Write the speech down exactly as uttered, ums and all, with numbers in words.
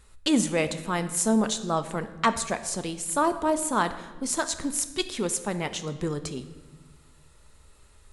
Is rare to find so much love for an abstract study side by side with such conspicuous financial ability.